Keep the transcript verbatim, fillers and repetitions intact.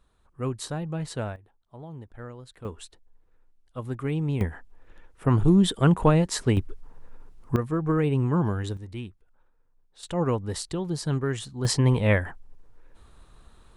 rode side by side along the perilous coast of the grey mere, from whose unquiet sleep reverberating murmurs of the deep startled the still December's listening air.